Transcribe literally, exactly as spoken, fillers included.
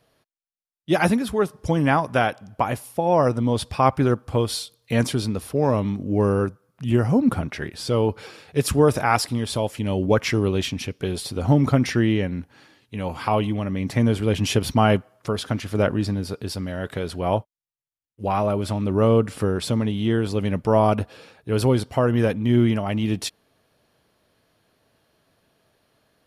Yeah, I think it's worth pointing out that by far the most popular posts answers in the forum were your home country. So it's worth asking yourself, you know, what your relationship is to the home country and, you know, how you want to maintain those relationships. My first country for that reason is, is America as well. While I was on the road for so many years living abroad, there was always a part of me that knew, you know, I needed to